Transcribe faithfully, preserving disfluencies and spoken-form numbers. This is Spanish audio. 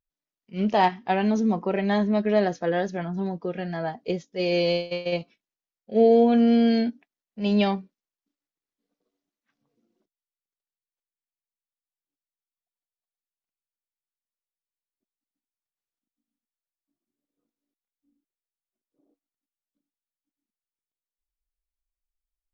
Nta, ahora no se me ocurre nada, sí me acuerdo de las palabras, pero no se me ocurre nada. Este, un niño,